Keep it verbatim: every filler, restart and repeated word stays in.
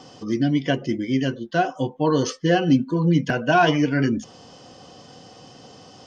Dinamikatik begiratuta, opor ostean inkognita da Agirrerentzat.